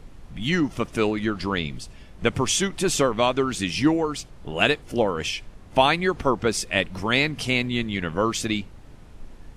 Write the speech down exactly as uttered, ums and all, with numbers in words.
you fulfill your dreams. The pursuit to serve others is yours. Let it flourish. Find your purpose at Grand Canyon University.